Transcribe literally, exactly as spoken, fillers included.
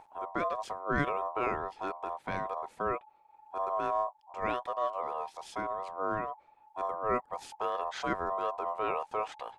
I bet it's redder and better if he'd been fed in the fruit, and the men drank it eagerly as the sailors were, and the rope with Spade and Shiver made them very thirsty.